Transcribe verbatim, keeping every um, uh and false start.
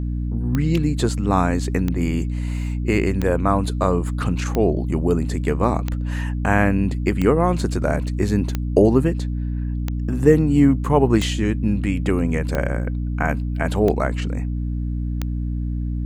really just lies in the in the amount of control you're willing to give up. And if your answer to that isn't all of it, then you probably shouldn't be doing it uh, at, at all, actually.